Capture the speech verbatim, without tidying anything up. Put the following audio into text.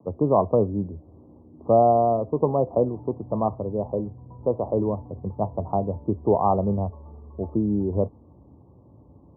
ركزوا على الفايف جي دي. فصوت المايك حلو، صوت السماعه الخارجيه حلو، الشاشه حلوه بس مش احسن حاجه، في سطوع اعلى منها وفي هرتز